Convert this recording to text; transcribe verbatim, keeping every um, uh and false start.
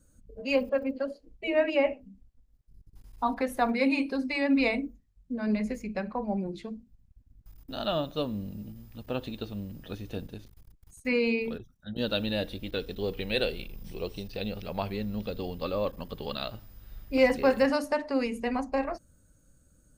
Y el perrito vive bien, aunque están viejitos, viven bien, no necesitan como mucho. No, no, son. Los perros chiquitos son resistentes. Pues Sí, el mío también era chiquito, el que tuve primero, y duró quince años. Lo más bien, nunca tuvo un dolor, nunca tuvo nada. y Así después de que. esos, ¿ter- ¿tuviste más perros?